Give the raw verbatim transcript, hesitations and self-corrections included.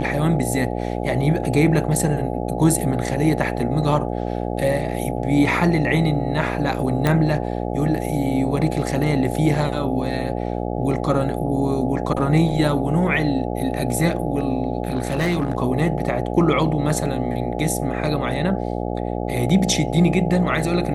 الحيوان بالذات. يعني يبقى جايب لك مثلا جزء من خلية تحت المجهر، آه بيحلل عين النحلة أو النملة، يقول يوريك الخلايا اللي فيها والقرن والقرنية ونوع الأجزاء والخلايا والمكونات بتاعت كل عضو مثلا من جسم حاجة معينة. آه دي بتشدني جدا، وعايز أقول لك